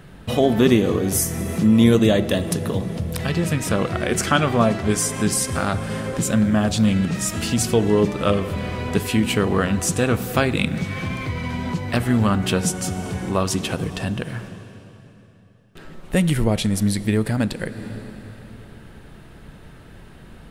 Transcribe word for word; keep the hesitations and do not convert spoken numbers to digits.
The whole video is nearly identical. I do think so. It's kind of like this this uh, this imagining this peaceful world of the future where instead of fighting, everyone just loves each other tender. Thank you for watching this music video commentary.